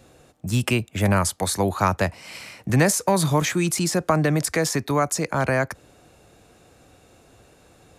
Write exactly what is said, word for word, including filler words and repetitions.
Díky, že nás posloucháte. Dnes o zhoršující se pandemické situaci a reakci